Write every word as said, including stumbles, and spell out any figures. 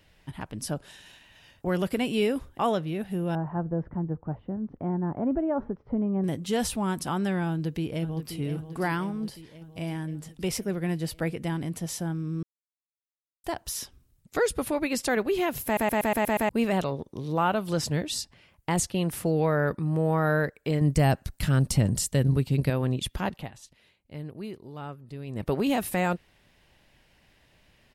that happened. So we're looking at you, all of you who uh, have those kinds of questions, and uh, anybody else that's tuning in that just wants on their own to be able to, be able to ground. To able and to basically, we're going to just break it down into some steps. First, before we get started, we have fa- fa- fa- fa- fa- we've had a lot of listeners asking for more in-depth content than we can go in each podcast, and we love doing that. But we have found